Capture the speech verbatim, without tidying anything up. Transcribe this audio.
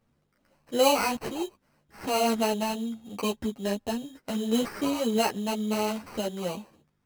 Hello, Auntie. Saya Zanan Gopitnatan and Lucy Ratnama Samuel.